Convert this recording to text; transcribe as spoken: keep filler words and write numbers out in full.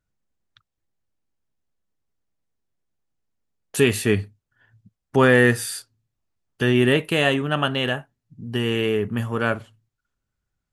Sí, sí. Pues te diré que hay una manera de mejorar